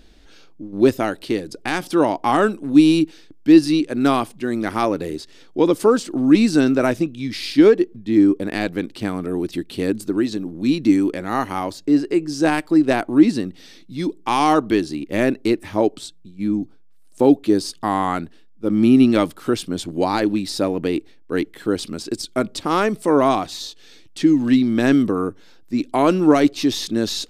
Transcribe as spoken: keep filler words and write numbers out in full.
with our kids. After all, aren't we busy enough during the holidays? Well, the first reason that I think you should do an Advent calendar with your kids, the reason we do in our house, is exactly that reason. You are busy, and it helps you focus on the meaning of Christmas, why we celebrate Christmas. It's a time for us to remember the unrighteousness